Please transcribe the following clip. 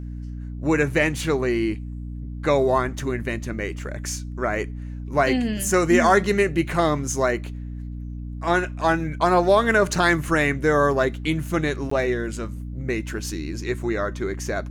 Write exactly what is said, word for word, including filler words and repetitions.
would eventually go on to invent a Matrix, right? Like, mm-hmm. so the mm-hmm. argument becomes like, on on on a long enough time frame, there are like infinite layers of matrices if we are to accept